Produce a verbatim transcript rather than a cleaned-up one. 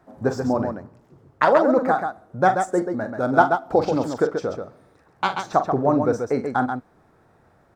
this, this morning. morning. I want to look at that statement and that, that portion of Scripture, Acts chapter one, verse eight. And